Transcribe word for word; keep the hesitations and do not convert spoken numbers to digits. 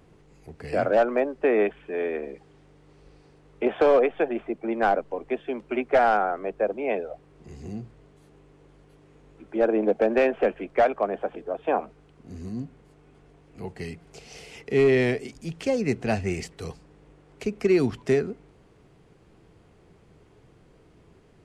Okay. O sea, realmente es eh, eso eso es disciplinar, porque eso implica meter miedo. Uh-huh. Y pierde independencia el fiscal con esa situación. Uh-huh. Ok. Eh, ¿Y qué hay detrás de esto? ¿Qué cree usted